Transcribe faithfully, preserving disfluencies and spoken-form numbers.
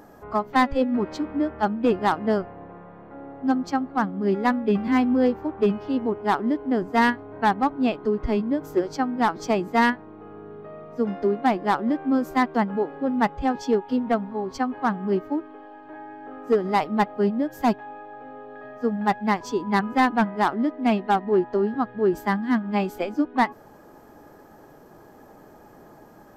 Có pha thêm một chút nước ấm để gạo nở. Ngâm trong khoảng mười lăm đến hai mươi phút đến khi bột gạo lứt nở ra và bóp nhẹ túi thấy nước sữa trong gạo chảy ra. Dùng túi vải gạo lứt mơ xa toàn bộ khuôn mặt theo chiều kim đồng hồ trong khoảng mười phút. Rửa lại mặt với nước sạch. Dùng mặt nạ trị nám da bằng gạo lứt này vào buổi tối hoặc buổi sáng hàng ngày sẽ giúp bạn